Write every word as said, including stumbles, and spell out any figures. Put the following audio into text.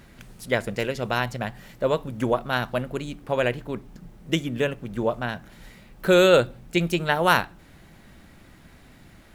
อยากสนใจเรื่องชาวบ้านใช่ไหมแต่ว่ากูยั่วมากวันนั้นกูได้พอเวลาที่กูได้ยินเรื่องแล้วกูยั่วมากคือจริงๆแล้วอ่ะ